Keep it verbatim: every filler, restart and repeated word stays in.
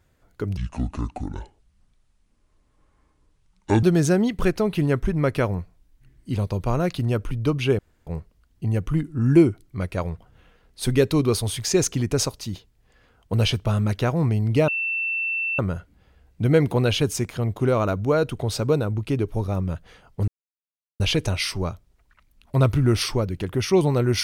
Comme dit Coca-Cola. Un de mes amis prétend qu'il n'y a plus de macarons. Il entend par là qu'il n'y a plus d'objet. Il n'y a plus le macaron. Ce gâteau doit son succès à ce qu'il est assorti. On n'achète pas un macaron, mais une gamme. De même qu'on achète ses crayons de couleur à la boîte ou qu'on s'abonne à un bouquet de programmes. On achète un choix. On n'a plus le choix de quelque chose, on a le